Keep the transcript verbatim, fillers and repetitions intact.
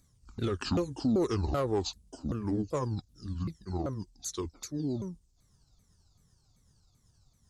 Lakshmankuren havas koloran lignan statuon.